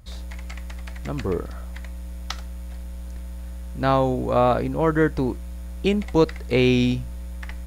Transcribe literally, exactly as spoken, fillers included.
number. Now, uh, in order to input a